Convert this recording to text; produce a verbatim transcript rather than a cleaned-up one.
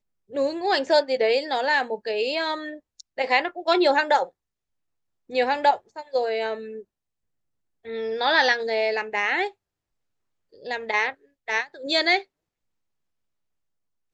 Núi Ngũ Hành Sơn thì đấy nó là một cái um, đại khái nó cũng có nhiều hang động, nhiều hang động xong rồi um, ừm, nó là làng nghề làm đá ấy, làm đá đá tự nhiên ấy.